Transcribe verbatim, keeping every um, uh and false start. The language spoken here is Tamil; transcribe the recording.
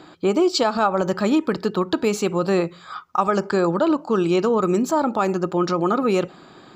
எதேச்சையாக அவளது கையை பிடித்து தொட்டு பேசிய போது அவளுக்கு உடலுக்குள் ஏதோ ஒரு மின்சாரம் பாய்ந்தது போன்ற உணர்வு ஏற்